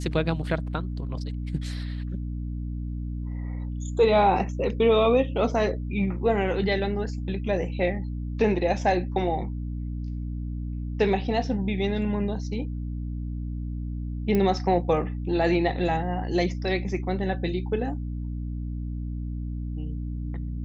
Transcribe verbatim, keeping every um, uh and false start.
se pueda camuflar tanto, no sé. Estaría, pero a ver, o sea, y bueno, ya hablando de esa película de Hair, ¿tendrías algo como, te imaginas viviendo en un mundo así? Yendo más como por la, dina- la, la historia que se cuenta en la película.